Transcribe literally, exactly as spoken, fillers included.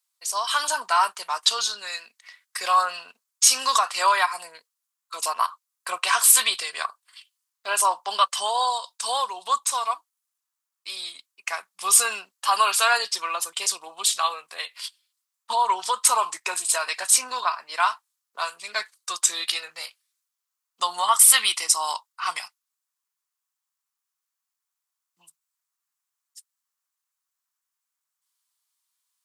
그래서 항상 나한테 맞춰주는 그런 친구가 되어야 하는 거잖아. 그렇게 학습이 되면. 그래서 뭔가 더, 더 로봇처럼 이, 그러니까 무슨 단어를 써야 될지 몰라서 계속 로봇이 나오는데 더 로봇처럼 느껴지지 않을까? 친구가 아니라? 라는 생각도 들기는 해. 너무 학습이 돼서 하면. 음.